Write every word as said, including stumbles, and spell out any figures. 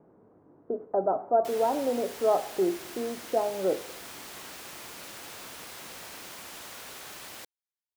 It's about forty-one minutes walk to Xi Qiang Road.